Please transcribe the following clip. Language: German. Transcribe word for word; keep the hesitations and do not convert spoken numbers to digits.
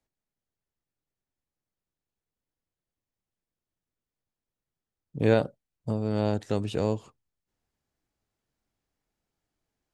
Ja, aber glaube ich auch.